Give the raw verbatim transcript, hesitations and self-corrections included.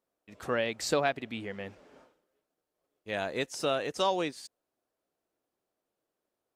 Craig, so happy to be here, man. Yeah, it's uh, it's always